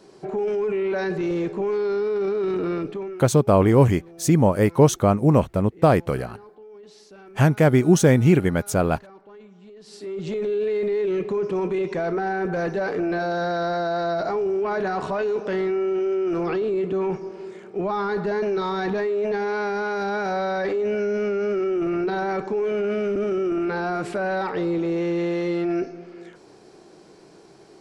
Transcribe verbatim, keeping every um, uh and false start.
Vaikka sota oli ohi, Simo ei koskaan unohtanut taitojaan. Hän kävi usein hirvimetsällä,